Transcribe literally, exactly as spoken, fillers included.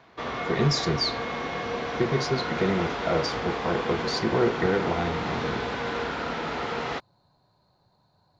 For instance, prefixes beginning with "s" were part of the Seward Air Line line.